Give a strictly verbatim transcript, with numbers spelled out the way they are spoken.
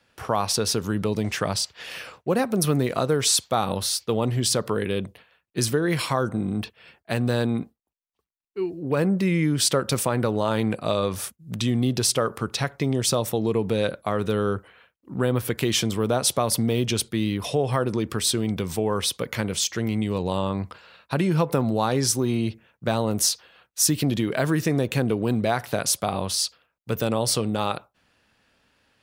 process of rebuilding trust. What happens when the other spouse, the one who's separated, is very hardened? And then when do you start to find a line of, do you need to start protecting yourself a little bit? Are there ramifications where that spouse may just be wholeheartedly pursuing divorce, but kind of stringing you along? How do you help them wisely balance seeking to do everything they can to win back that spouse, but then also not